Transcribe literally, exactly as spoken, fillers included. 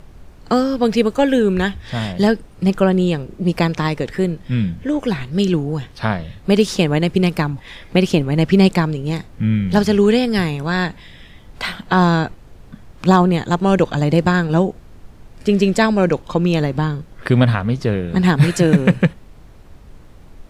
เออบางทีมันก็ลืมนะแล้วในกรณีอย่างมีการตายเกิดขึ้นลูกหลานไม่รู้อ่ะใช่ไม่ได้เขียนไว้ในพินัยกรรมไม่ได้เขียนไว้ในพินัยกรรมอย่างเงี้ยเราจะรู้ได้ยังไงว่าเออเราเนี่ยรับมรดกอะไรได้บ้างแล้วจริงๆเจ้ามรดกเขามีอะไรบ้างคือมันหาไม่เจอมันหาไม่เจอ